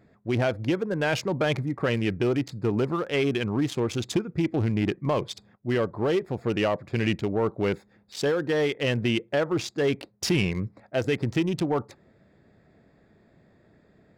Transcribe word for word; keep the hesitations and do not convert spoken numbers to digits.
We have given the National Bank of Ukraine the ability to deliver aid and resources to the people who need it most. We are grateful for the opportunity to work with Sergei and the Everstake team as they continue to work